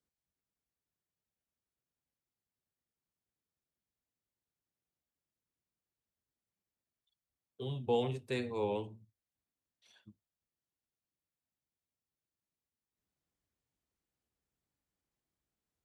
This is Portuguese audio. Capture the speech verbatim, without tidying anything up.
Um bom de terror.